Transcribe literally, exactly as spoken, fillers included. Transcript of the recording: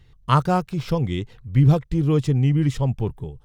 আঁকাআঁকির সঙ্গে বিভাগটির রয়েছে নিবিড় সম্পর্ক।